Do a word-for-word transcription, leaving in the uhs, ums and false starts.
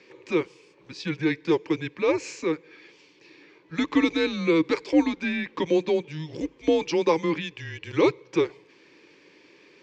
Monsieur le directeur, prenez place. Le colonel Bertrand Laudet, commandant du groupement de gendarmerie du, du Lot.